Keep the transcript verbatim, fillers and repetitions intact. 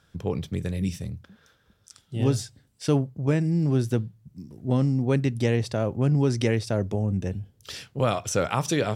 important to me than anything. Yeah. Was so when was the one? When did Gary Starr? When was Gary Starr born then? Well, so after